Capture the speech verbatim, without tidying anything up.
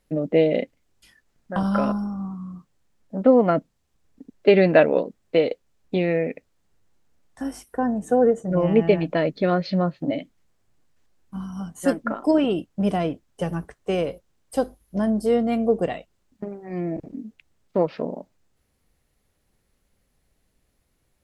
ので、なんか、あどうなってるんだろうっていうあ、確かにそうですのを見てみね。たい気はしますね。ああ、すっなんか、ごい未来じゃなくて、ちょっと何十年後ぐらい。うん、そうそう。